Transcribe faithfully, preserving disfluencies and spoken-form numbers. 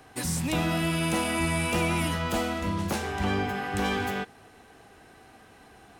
Jasný